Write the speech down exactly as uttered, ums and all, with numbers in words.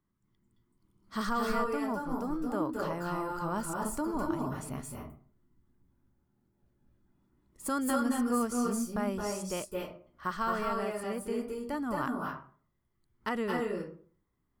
母親ともほとんど会話を交わすこともありません。そんな息子を心配して母親が連れて行ったのは、ある